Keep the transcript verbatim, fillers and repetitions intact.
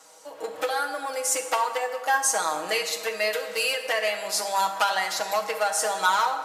O Plano Municipal de Educação. Neste primeiro dia teremos uma palestra motivacional